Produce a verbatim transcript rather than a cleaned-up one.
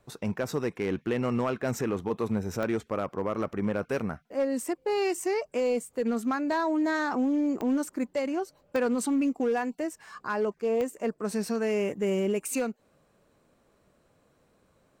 en caso de que el Pleno no alcance los votos necesarios para aprobar la primera terna? El C P S este, nos manda una, un, unos criterios, pero no son vinculantes a lo que es el proceso de, de elección.